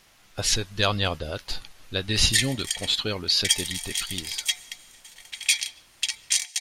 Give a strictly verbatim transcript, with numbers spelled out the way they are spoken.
À cette dernière date, la décision de construire le satellite est prise.